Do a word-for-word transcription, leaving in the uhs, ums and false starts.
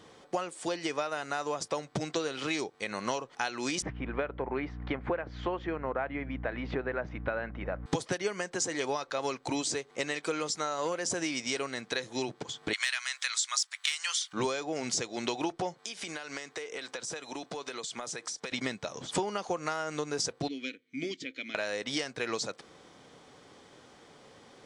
cual fue llevada a nado hasta un punto del río en honor a Luis Gilberto Ruiz, quien fuera socio honorario y vitalicio de la citada entidad. Posteriormente se llevó a cabo el cruce, en el que los nadadores se dividieron en tres grupos, primeramente los más pequeños, luego un segundo grupo y finalmente el tercer grupo de los más experimentados. Fue una jornada en donde se pudo ver mucha camaradería entre los atletas.